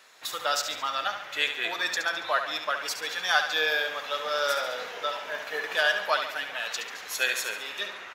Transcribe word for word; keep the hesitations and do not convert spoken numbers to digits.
एक सौ दस टीमां दा ना ठीक है ਉਹਦੇ ਚ ਇਹਨਾਂ ਦੀ ਪਾਰਟੀ ਪਾਰਟਿਸਿਪੇਸ਼ਨ ਹੈ ਅੱਜ मतलब खेड के आए ना क्वालीफाइंग मैच है सही सही ठीक है।